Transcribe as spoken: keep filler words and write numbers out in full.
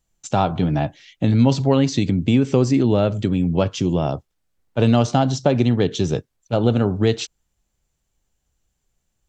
Stop doing that. And most importantly, so you can be with those that you love, doing what you love. But I know it's not just about getting rich, is it? It's about living a rich